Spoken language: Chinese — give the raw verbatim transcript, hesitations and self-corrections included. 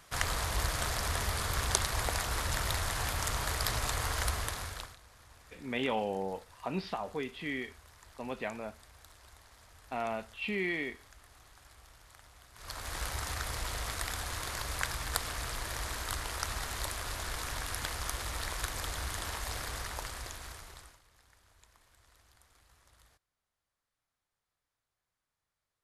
没有很少会去怎么讲呢？呃，去